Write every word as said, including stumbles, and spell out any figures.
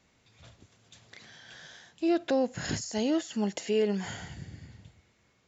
ютуб союзмультфильм